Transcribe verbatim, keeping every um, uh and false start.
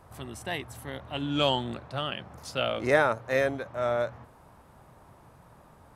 from the States for a long time. So yeah, and uh,